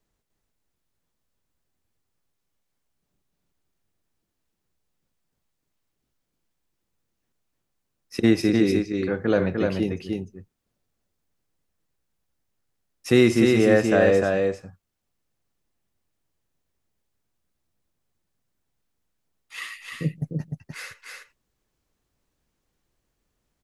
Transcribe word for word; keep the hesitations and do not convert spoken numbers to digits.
Sí, sí, Sí, sí, sí, sí, creo que la creo que mete la mete quince. quince. Sí, sí, Sí, sí, sí, sí, esa, esa, esa. esa.